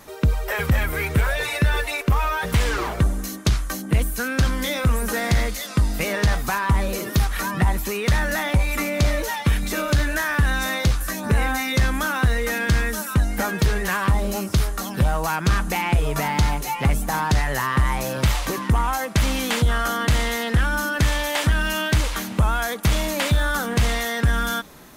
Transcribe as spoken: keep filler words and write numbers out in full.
Every girl in the party, listen to music, feel the vibe, dance with a lady through the night. Baby, I'm all yours, come tonight. You are my baby, let's start a life. We party on and on and on, party on and on.